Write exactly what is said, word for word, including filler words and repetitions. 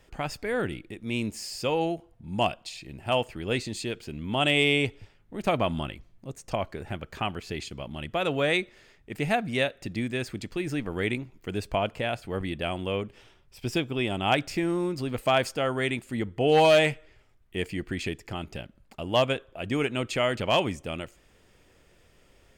Prosperity, it means so much in health, relationships, and money. We're going to talk about money. Let's talk, have a conversation about money. By the way, if you have yet to do this, would you please leave a rating for this podcast wherever you download, specifically on iTunes. Leave a five-star rating for your boy if you appreciate the content. I love it. I do it at no charge. I've always done it.